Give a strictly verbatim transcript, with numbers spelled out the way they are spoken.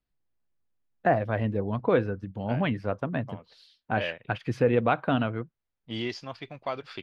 É, vai render alguma coisa, de bom ou É, ruim, exatamente. pronto. Acho, É, acho que seria bacana, viu? e esse não fica um quadro